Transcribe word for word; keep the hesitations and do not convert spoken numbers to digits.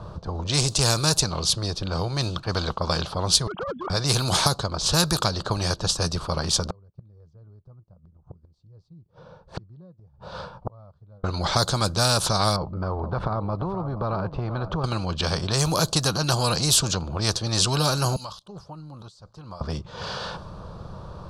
توجيه اتهامات رسمية له من قبل القضاء الفرنسي. هذه المحاكمة السابقة لكونها تستهدف رئيس دولة لا يزال يتمتع بنفوذ سياسي في بلاده. وخلال المحاكمة دافع دفع مادورو ببراءته من التهم الموجهة إليه، مؤكدا أنه رئيس جمهورية فنزويلا، أنه مخطوف منذ السبت الماضي.